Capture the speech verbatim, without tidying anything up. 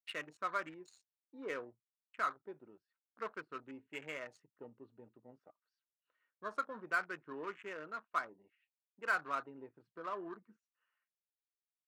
Michele Savariz e eu, Thiago Pedruzzi, professor do I F R S Campus Bento Gonçalves. Nossa convidada de hoje é Ana Fayles, graduada em Letras pela U R G S,